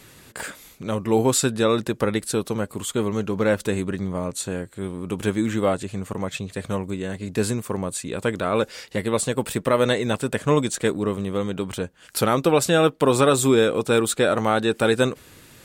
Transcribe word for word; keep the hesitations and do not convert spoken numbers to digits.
No, dlouho se dělaly ty predikce o tom, jak Rusko je velmi dobré v té hybridní válce, jak dobře využívá těch informačních technologií, nějakých dezinformací a tak dále, jak je vlastně jako připravené i na té technologické úrovni velmi dobře. Co nám to vlastně ale prozrazuje o té ruské armádě, tady ten